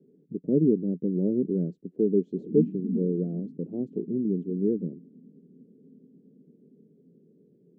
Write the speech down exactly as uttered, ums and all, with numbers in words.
The party had not been long at rest before their suspicions were aroused that hostile Indians were near them.